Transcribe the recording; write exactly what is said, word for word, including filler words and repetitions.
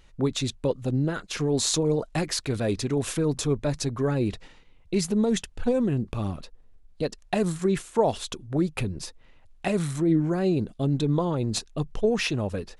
which is but the natural soil excavated or filled to a better grade, is the most permanent part. Yet every frost weakens, every rain undermines a portion of it.